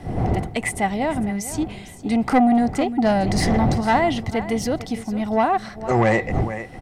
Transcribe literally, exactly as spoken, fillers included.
peut-être extérieure, mais aussi d'une communauté, de, de son entourage, peut-être des autres qui font miroir. Ouais, ouais.